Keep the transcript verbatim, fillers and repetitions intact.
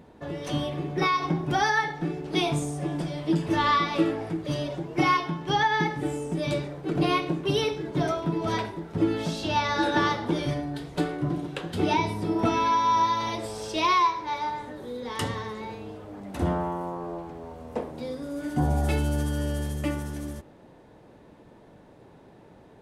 Little blackbird, listen to me cry. Little blackbird, sit and read the what shall I do? Yes, what shall I do?